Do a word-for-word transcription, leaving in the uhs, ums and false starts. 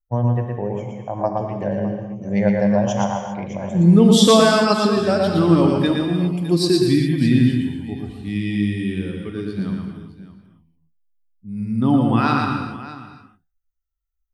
Um ano depois, a maturidade veio até mais rápido que eu imaginei. Não só é a maturidade, não, é o tempo que você vive mesmo. Porque, por exemplo, não há